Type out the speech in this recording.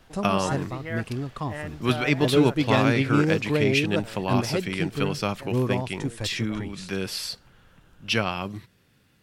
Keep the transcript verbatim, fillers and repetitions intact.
um, about making a coffin. was able to apply her education in philosophy and philosophical thinking to, to this job.